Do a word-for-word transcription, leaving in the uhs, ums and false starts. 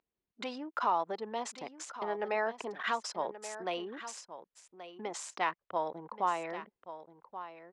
Do you call the domestics in an American household slaves? Miss Stackpole inquired.